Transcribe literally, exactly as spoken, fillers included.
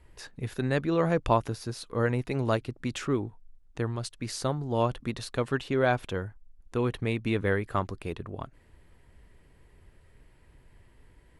If the nebular hypothesis or anything like it be true, there must be some law to be discovered hereafter, though it may be a very complicated one.